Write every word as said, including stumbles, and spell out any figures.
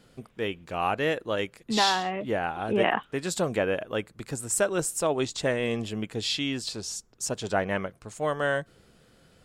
they got it. Like, no. Sh- yeah, they, yeah. They just don't get it. Like, because the set lists always change and because she's just such a dynamic performer.